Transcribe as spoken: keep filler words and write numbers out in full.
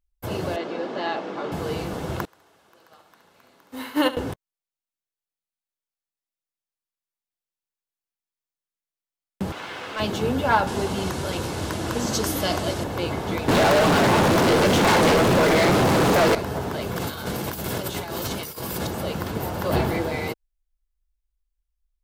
See what I do with that. Probably live off my hands. My dream job would be like, this is just set, like a big dream job. I want to be like a travel reporter. So like um, the Travel Channel, just like go everywhere.